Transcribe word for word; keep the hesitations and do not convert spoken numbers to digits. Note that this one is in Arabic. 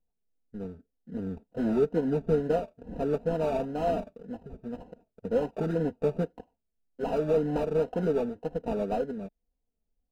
من قوة الموسم ده خلصنا نوعا ما نحس بنخسر، اللي هو الكل متفق لأول مرة، كل بقى متفق على لعيب